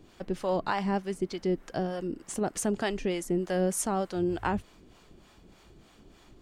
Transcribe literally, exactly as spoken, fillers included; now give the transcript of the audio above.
before. I have visited um, some, some countries in the southern Africa.